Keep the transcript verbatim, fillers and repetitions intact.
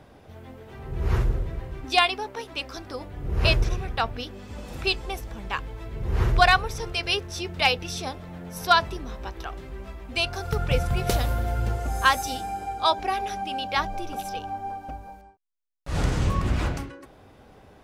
जानिबा पई देखंतु एथरर topic fitness फंडा। परामर्श देबे चीफ डाइटिशियन स्वाति महापात्र। देखंतु प्रेस्क्रिप्शन आज अपराह्न तीन टा तीस रे।